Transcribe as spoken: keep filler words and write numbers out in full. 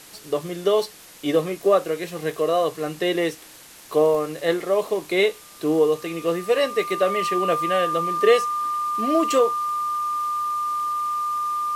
dos mil dos y dos mil cuatro, aquellos recordados planteles con el rojo, que tuvo dos técnicos diferentes, que también llegó a una final en el dos mil tres. Mucho